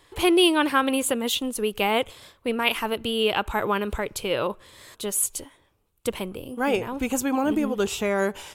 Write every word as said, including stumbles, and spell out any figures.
Depending on how many submissions we get, we might have it be a part one and part two, just depending. Right, you know? Because we want to mm-hmm. be able to share